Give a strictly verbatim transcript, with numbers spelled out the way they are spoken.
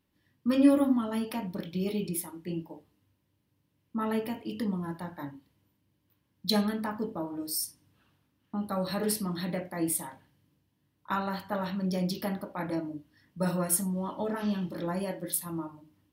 menyuruh malaikat berdiri di sampingku. Malaikat itu mengatakan, "Jangan takut, Paulus. Engkau harus menghadap Kaisar. Allah telah menjanjikan kepadamu bahwa semua orang yang berlayar bersamamu